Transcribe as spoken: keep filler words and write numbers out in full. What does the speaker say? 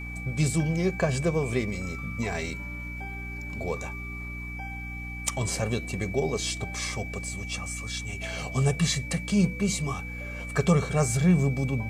безумнее каждого времени дня и года. Он сорвет тебе голос, чтоб шепот звучал слышней. Он напишет такие письма, в которых разрывы будут